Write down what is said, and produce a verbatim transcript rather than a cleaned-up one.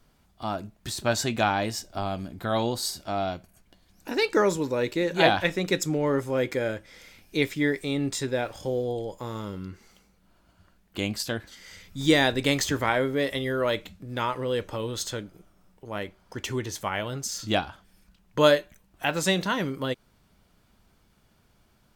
uh, especially guys. Um, girls. Uh, I think girls would like it. Yeah. I, I think it's more of like a, if you're into that whole um, gangster. Yeah, the gangster vibe of it, and you're like not really opposed to like gratuitous violence. Yeah, but at the same time, like